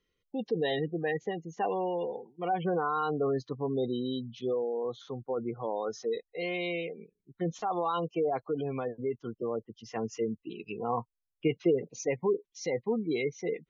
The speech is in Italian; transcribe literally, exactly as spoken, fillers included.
Tutto bene, tutto bene. Senti, stavo ragionando questo pomeriggio su un po' di cose e pensavo anche a quello che mi hai detto l'ultima volta che ci siamo sentiti, no? Che te sei, pu- sei pugliese,